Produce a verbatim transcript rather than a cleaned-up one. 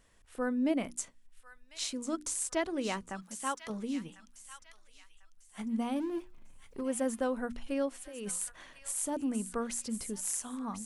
For a minute, she looked steadily at them without believing. And then, it was as though her pale face suddenly burst into song.